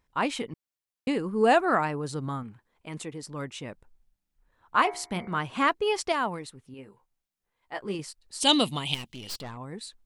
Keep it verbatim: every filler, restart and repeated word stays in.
"I shouldn't do whoever I was among," answered his lordship. "I've spent my happiest hours with you. At least, some of my happiest hours."